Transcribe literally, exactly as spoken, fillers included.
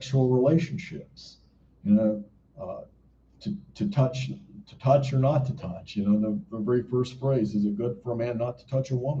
sexual relationships, you know, uh, to, to touch, to touch or not to touch, you know, the, the very first phrase, is it good for a man not to touch a woman?